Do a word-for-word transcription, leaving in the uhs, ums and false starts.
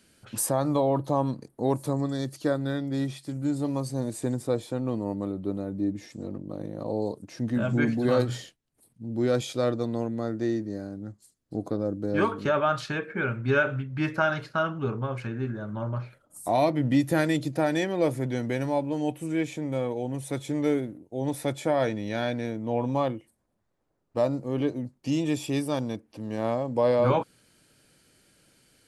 Sen de ortam ortamını etkenlerini değiştirdiğin zaman sen, senin saçların da normale döner diye düşünüyorum ben ya. O çünkü Yani büyük bu bu ihtimalle. yaş bu yaşlarda normal değil yani. O kadar beyaz Yok bir. ya ben şey yapıyorum. Bir, bir, bir tane iki tane buluyorum abi şey değil yani normal. Abi bir tane iki taneye mi laf ediyorsun? Benim ablam otuz yaşında. Onun saçında onun saçı aynı. Yani normal. Ben öyle deyince şey zannettim ya. Bayağı Yok